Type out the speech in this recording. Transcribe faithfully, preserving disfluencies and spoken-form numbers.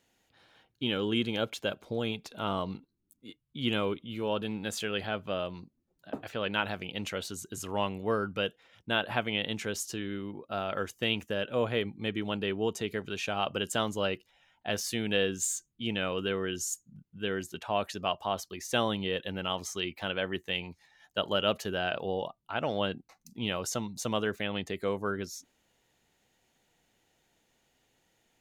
you know, leading up to that point, um, you know, you all didn't necessarily have, um, I feel like not having interest is, is the wrong word, but not having an interest to, uh, or think that, oh, hey, maybe one day we'll take over the shop. But it sounds like as soon as, you know, there was, there was the talks about possibly selling it, and then obviously kind of everything that led up to that. Well, I don't want, you know, some, some other family take over, because